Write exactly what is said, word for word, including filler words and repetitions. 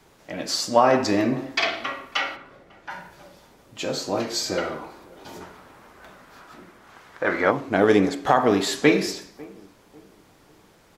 And it slides in just like so. There we go. Now everything is properly spaced.